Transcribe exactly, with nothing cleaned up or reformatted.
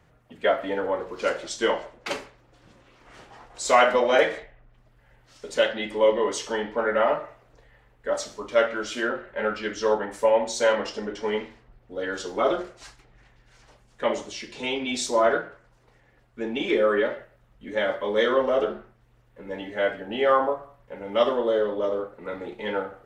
you've got the inner one to protect you still. Side of the leg, the Technique logo is screen printed on. Got some protectors here, energy absorbing foam sandwiched in between layers of leather. Comes with a chicane knee slider. The knee area, you have a layer of leather, and then you have your knee armor, and another layer of leather, and then the inner